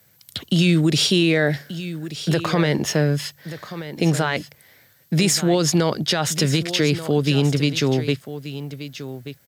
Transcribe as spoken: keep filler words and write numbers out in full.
you would hear, you would hear the comments of the comments things of like, this was not just a victory for the individual.